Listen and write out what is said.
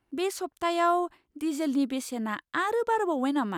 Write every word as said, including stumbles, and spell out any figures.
बे सप्तायाव डिजेलनि बेसेना आरो बारायबावबाय नामा?